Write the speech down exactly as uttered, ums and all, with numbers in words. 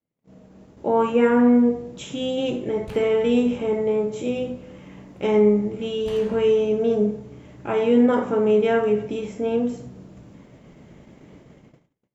Owyang Chi, Natalie Hennedige, and Lee Huei Min. Are you not familiar with these names?